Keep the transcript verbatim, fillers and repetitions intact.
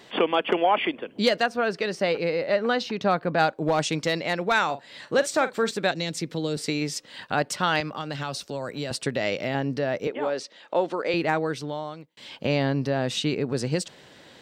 so much in Washington. Yeah, that's what I was going to say, unless you talk about Washington. And wow, let's talk first about Nancy Pelosi's uh, time on the House floor yesterday. And uh, it yeah. was over eight hours long, and uh, she it was a history.